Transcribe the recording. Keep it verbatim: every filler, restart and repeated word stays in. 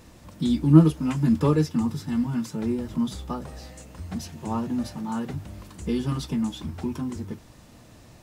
Y uno de los primeros mentores que nosotros tenemos en nuestra vida son nuestros padres, nuestro padre, nuestra madre. Ellos son los que nos inculcan desde pequeños